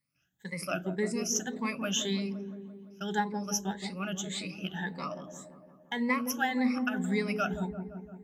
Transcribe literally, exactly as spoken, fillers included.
for this local business to the point where she filled up all the spots she wanted to. She hit her goals. And that's when I really got hooked